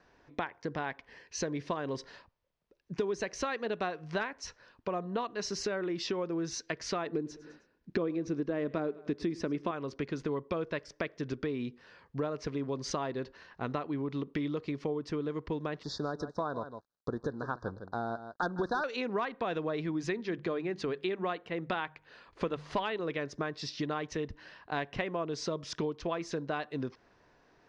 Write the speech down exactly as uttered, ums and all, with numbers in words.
back-to-back semi-finals. There was excitement about that, but I'm not necessarily sure there was excitement going into the day about the two semi-finals, because they were both expected to be relatively one-sided, and that we would be looking forward to a Liverpool-Manchester United final. But it didn't happen. Uh, and without Ian Wright, by the way, who was injured going into it, Ian Wright came back for the final against Manchester United, uh, came on as sub, scored twice in that in the